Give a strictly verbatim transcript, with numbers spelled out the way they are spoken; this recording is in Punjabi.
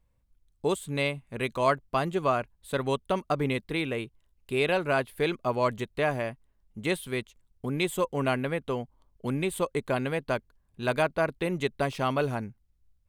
ਉਸ ਨੇ ਰਿਕਾਰਡ ਪੰਜ ਵਾਰ ਸਰਬੋਤਮ ਅਭਿਨੇਤਰੀ ਲਈ ਕੇਰਲ ਰਾਜ ਫਿਲਮ ਅਵਾਰਡ ਜਿੱਤਿਆ ਹੈ, ਜਿਸ ਵਿੱਚ ਉੱਨੀ ਸੌ ਉਣਨਵੇਂ ਤੋਂ ਉੱਨੀ ਸੌ ਇਕਣਵੇਂ ਤੱਕ ਲਗਾਤਾਰ ਤਿੰਨ ਜਿੱਤਾਂ ਸ਼ਾਮਲ ਹਨ।